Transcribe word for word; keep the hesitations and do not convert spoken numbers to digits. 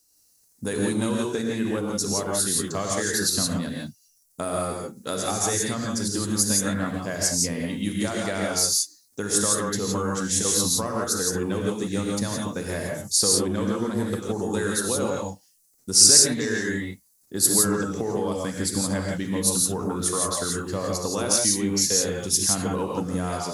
They, we know that they needed weapons at wide receiver. Todd Harris is coming in. Uh, Isaiah Cummings is doing his thing right now in the passing game. You've got guys that are starting to emerge and show some progress there. We know that the young talent that they have. So we know they're going to hit the portal there as well. The secondary is where the portal, I think, is going to have to be most important to this roster, because the last few weeks have just kind of opened the eyes